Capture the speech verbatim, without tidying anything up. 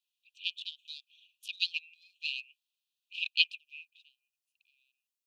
potential for to make it moving into the